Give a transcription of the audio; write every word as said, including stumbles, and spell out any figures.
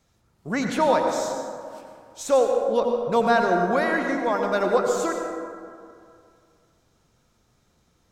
Rejoice. So, look, no matter where you are, no matter what certain